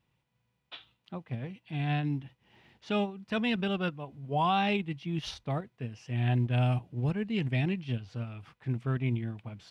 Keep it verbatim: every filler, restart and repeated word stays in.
Okay. And so tell me a little bit about why did you start this and uh, what are the advantages of converting your website?